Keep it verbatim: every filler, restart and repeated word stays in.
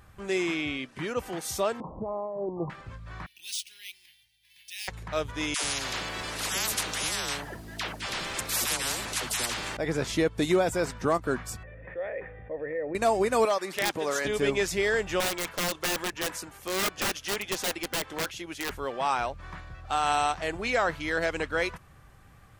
The beautiful sunshine, blistering deck of the... Like it's a ship, the U S S Drunkards. Right, over here. We know we know what all these Captain people are Stubing into. Captain Stubing is here, enjoying a cold beverage and some food. Judge Judy just had to get back to work. She was here for a while. Uh, and we are here having a great